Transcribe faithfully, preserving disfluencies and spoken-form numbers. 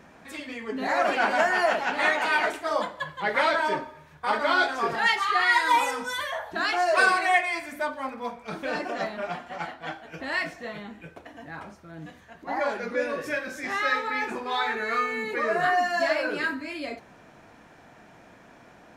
T V with Natalie. Maritime School. I got you. I got you. Touchdown. Touchdown. Oh, there it is. It's up on the board. Touchdown. Touchdown. That was fun. We got the Middle Tennessee State beat Hawaii in their own field. Jamie, I'm video.